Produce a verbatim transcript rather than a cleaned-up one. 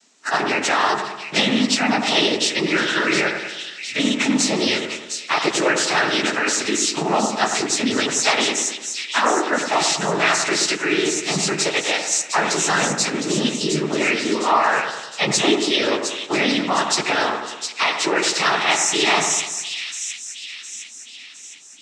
Find a job, maybe turn a page in your career. Be continued at the Georgetown University School of Continuing Studies. Our professional master's degrees and certificates are designed to lead you where you are and take you where you want to go at Georgetown S C S.